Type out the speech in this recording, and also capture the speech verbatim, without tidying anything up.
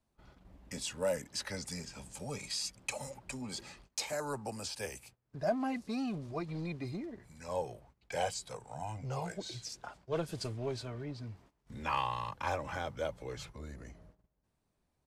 It's right. It's because there's a voice. Don't do this terrible mistake. That might be what you need to hear. No, that's the wrong no, voice. No, it's not. What if it's a voice of reason? Nah, I don't have that voice, believe me.